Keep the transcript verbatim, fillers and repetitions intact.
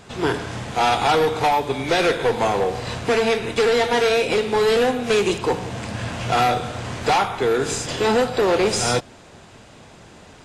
Uh, I will call the medical model. Por ejemplo, yo lo llamaré el modelo médico. Uh, doctors. Los doctores. Uh,